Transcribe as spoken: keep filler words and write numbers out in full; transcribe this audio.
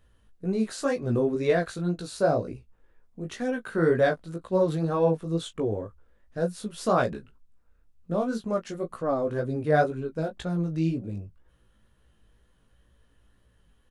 and the excitement over the accident to Sally, which had occurred after the closing hour for the store, had subsided, not as much of a crowd having gathered at that time of the evening.